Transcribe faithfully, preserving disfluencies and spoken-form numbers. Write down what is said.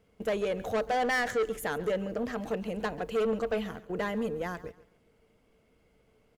ใจเย็นควอเตอร์หน้าคืออีกสามเดือนมึงต้องทำคอนเทนต์ต่างประเทศมึงก็ไปหากูได้ไม่เห็นยากเลย